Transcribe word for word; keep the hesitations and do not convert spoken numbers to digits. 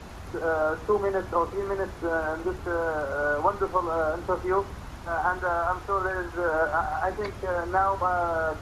uh, two minutes or three minutes uh, in this uh, uh, wonderful uh, interview. Uh, and uh, I'm sure there is, uh, I think uh, now uh,